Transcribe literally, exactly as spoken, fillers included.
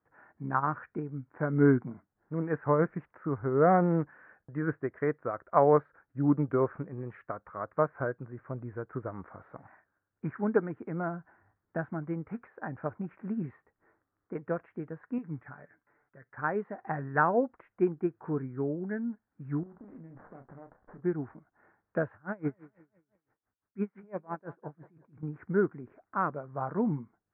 nach dem Vermögen. Nun ist häufig zu hören, dieses Dekret sagt aus, Juden dürfen in den Stadtrat. Was halten Sie von dieser Zusammenfassung? Ich wundere mich immer, dass man den Text einfach nicht liest, denn dort steht das Gegenteil. Der Kaiser erlaubt den Dekurionen, Juden in den Stadtrat zu berufen. Das heißt, bisher war das offensichtlich nicht möglich. Aber warum